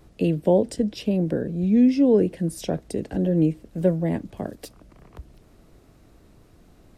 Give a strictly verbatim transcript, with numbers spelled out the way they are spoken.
a vaulted chamber usually constructed underneath the rampart.